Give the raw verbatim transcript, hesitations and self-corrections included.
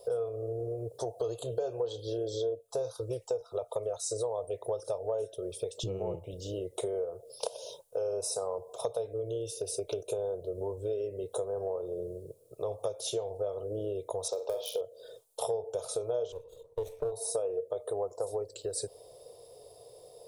Euh, pour Breaking Bad, moi j'ai, j'ai peut-être vu peut-être la première saison avec Walter White où effectivement mmh. il lui dit que euh, c'est un protagoniste, c'est quelqu'un de mauvais, mais quand même on a une empathie envers lui et qu'on s'attache trop au personnage. Je pense ça, il n'y a pas que Walter White qui a cette